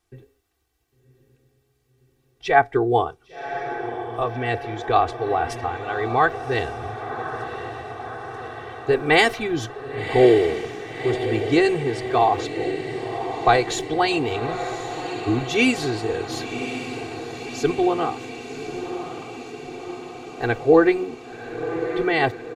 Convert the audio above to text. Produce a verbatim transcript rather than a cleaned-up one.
chapter one of Matthew's Gospel last time, and I remarked then that Matthew's goal was to begin his Gospel by explaining who Jesus is. Simple enough. And according to Matthew,